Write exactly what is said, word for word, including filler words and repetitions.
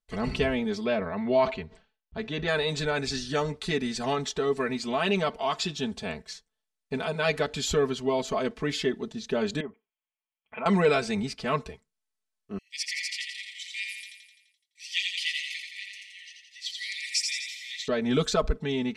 and I'm carrying this ladder. I'm walking. I get down to engine nine. There's this young kid. He's hunched over, and he's lining up oxygen tanks. And, and I got to serve as well, so I appreciate what these guys do. And I'm realizing he's counting. Mm. Right, and he looks up at me, and he